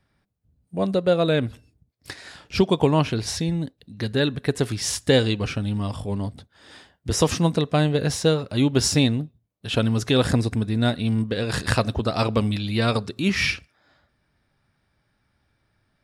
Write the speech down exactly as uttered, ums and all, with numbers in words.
בוא נדבר עליהם. שוק הקולנוע של סין גדל בקצב היסטרי בשנים האחרונות. בסוף שנות אלפיים ועשר היו בסין, שאני מזכיר לכם זאת מדינה עם בערך אחד נקודה ארבע מיליארד איש,